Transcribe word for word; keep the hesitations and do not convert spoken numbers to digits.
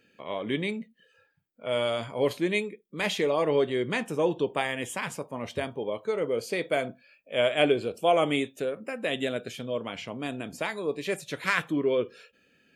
a Lüning, a Horst Lüning, mesél arról, hogy ő ment az autópályán egy száz hatvanas tempóval körülbelül, szépen előzött valamit, de egyenletesen normálisan ment, nem szágodott, és egyszer csak hátulról